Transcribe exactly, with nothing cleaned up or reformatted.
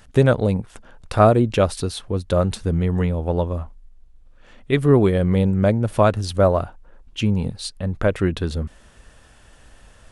Then at length tardy justice was done to the memory of Oliver. Everywhere men magnified his valour, genius, and patriotism.